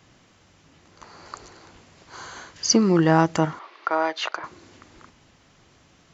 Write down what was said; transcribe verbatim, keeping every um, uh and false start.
симулятор качка